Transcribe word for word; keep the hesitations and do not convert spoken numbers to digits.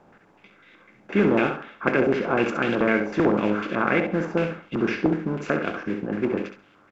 Vielmehr hat er sich als eine Reaktion auf Ereignisse in bestimmten Zeitabschnitten entwickelt.